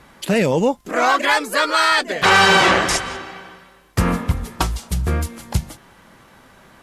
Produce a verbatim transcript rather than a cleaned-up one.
Šta je ovo? Program za mlade!